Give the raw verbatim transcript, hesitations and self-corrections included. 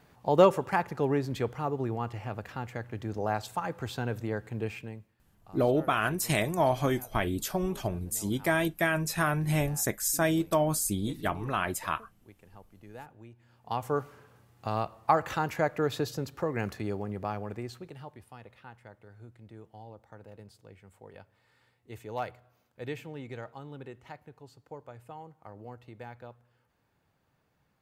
Although for practical reasons, you'll probably want to have a contractor do the last five percent of the air conditioning. 老闆請我去葵涌童子街間餐廳食西多士飲奶茶。We can help you do that. We offer uh, our contractor assistance program to you when you buy one of these. We can help you find a contractor who can do all or part of that installation for you, if you like. Additionally, you get our unlimited technical support by phone, our warranty backup.